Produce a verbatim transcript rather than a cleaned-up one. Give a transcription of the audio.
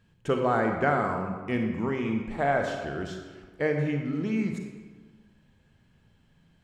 to lie down in green pastures, and he leads